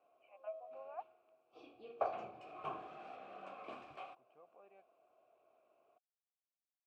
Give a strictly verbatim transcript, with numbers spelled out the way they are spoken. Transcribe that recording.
¿En algún lugar? ¿Escuchó? Podría...